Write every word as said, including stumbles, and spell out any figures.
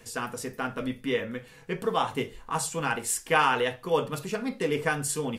sessanta settanta bpm e provate a suonare scale, accordi, ma specialmente le canzoni